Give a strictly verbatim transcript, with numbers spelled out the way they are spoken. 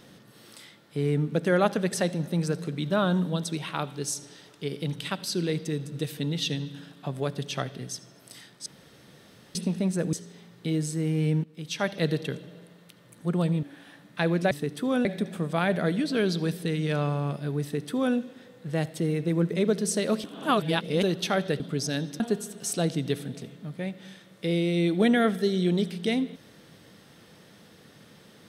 Um, but there are a lot of exciting things that could be done once we have this uh, encapsulated definition of what a chart is. So, interesting things that we is a, a chart editor. What do I mean? I would like a tool like to provide our users with a uh, with a tool that uh, they will be able to say, okay, oh, yeah, the chart that you present, it's slightly differently. Okay, a winner of the unique game.